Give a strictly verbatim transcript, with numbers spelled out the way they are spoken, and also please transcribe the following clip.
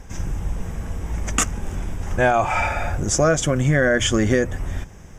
Now, this last one here actually hit